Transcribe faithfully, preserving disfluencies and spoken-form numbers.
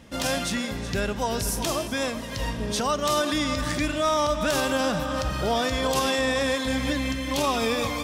أجي درباس بين شرالي خرابنا واي واي من واي